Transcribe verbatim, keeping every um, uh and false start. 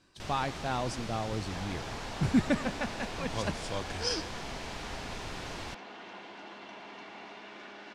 five thousand dollars a year. Motherfuckers.